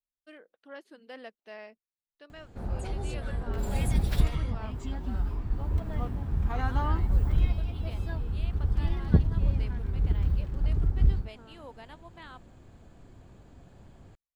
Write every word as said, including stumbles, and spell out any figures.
फिर थोड़ा सुंदर लगता है। तो मैं सोच रही थी अगर वहाँ पे जाए तो आप तो ठीक है, ये पक्का रहा कि हम उदयपुर में कराएंगे। उदयपुर में जो वेन्यू होगा ना वो मैं आप